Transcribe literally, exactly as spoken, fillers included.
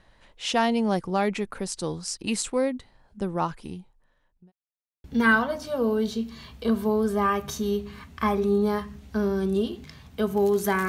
shining like larger crystals eastward, the rocky. Na aula de hoje, eu vou usar aqui a linha Anne, eu vou usar